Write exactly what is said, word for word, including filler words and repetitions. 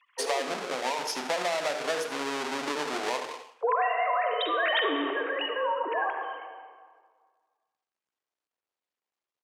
C'est pas bon, hein. C'est pas la, la graisse de, de, de logo, hein.